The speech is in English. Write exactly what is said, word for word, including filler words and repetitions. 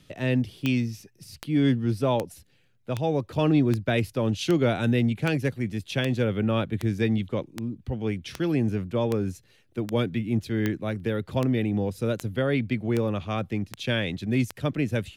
and his skewed results, the whole economy was based on sugar, and then you can't exactly just change that overnight, because then you've got probably trillions of dollars that won't be into like their economy anymore. So that's a very big wheel and a hard thing to change. And these companies have